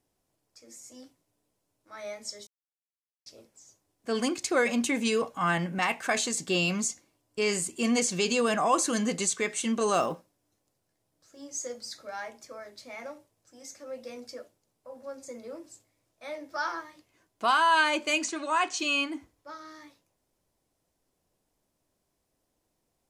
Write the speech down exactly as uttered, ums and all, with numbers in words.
to see my answers. The link to our interview on Matt Crushes Games is in this video and also in the description below. Please subscribe to our channel. Please come again to Old Ones and New Ones. And bye. Bye. Thanks for watching. Bye.